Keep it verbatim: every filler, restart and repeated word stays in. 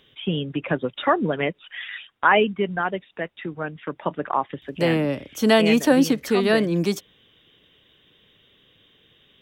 because of term limits, I did not expect to run for public office again. 네, 지난 이천십칠 년 임기